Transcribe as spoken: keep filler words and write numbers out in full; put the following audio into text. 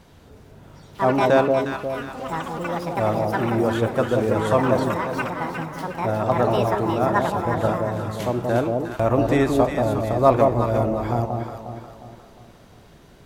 أمثال iyo shirkadda Somtel hadda la joogaa shirkadda Somtel runtii socdaalka waxaan